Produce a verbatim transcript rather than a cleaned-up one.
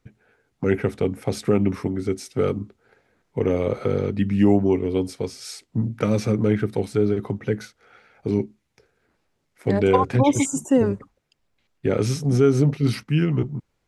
Minecraft dann fast random schon gesetzt werden. Oder äh, die Biome oder sonst was. Da ist halt Minecraft auch sehr, sehr komplex. Also Ja, von ist auch der ein großes technischen. System. Ja, es ist ein sehr simples Spiel mit